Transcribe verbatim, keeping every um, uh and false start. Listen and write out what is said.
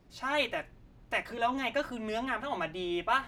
ใช่แต่แต่คือแล้วไงก็คือเนื้องานต้องออกมาดีปะ